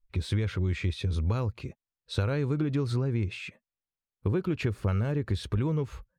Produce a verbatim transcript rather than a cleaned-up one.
свешивающейся с балки, сарай выглядел зловеще. Выключив фонарик и сплюнув,